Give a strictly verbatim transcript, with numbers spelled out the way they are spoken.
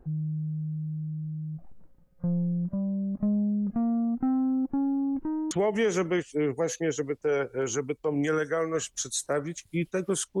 Słowie, żeby właśnie, żeby, te, żeby tą nielegalność przedstawić i tego skutku